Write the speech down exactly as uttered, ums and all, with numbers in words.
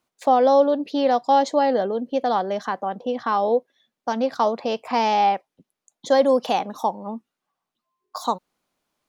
ฟอลโลว์รุ่นพี่ แล้วก็ช่วยเหลือรุ่นพี่ตลอดเลยค่ะ ตอนที่เขา ตอนที่เขาเทกแคร์ ช่วยดูแขนของ ของ